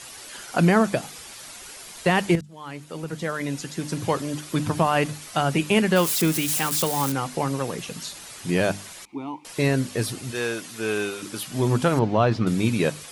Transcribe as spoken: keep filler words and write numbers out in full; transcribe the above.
America. That is why the Libertarian Institute's important. We provide uh, the antidote to the Council on uh, Foreign Relations. Yeah. Well, and as the the as when we're talking about lies in the media,